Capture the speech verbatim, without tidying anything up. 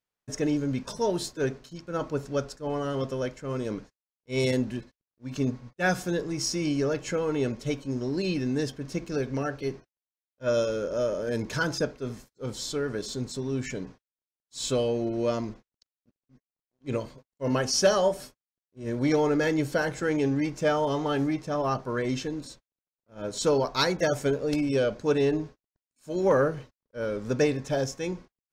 it's going to even be close to keeping up with what's going on with Electroneum. And we can definitely see Electroneum taking the lead in this particular market uh, uh, and concept of, of service and solution. So, um, you know, for myself, you know, we own a manufacturing and retail, online retail operations. Uh, so I definitely uh, put in for uh, the beta testing.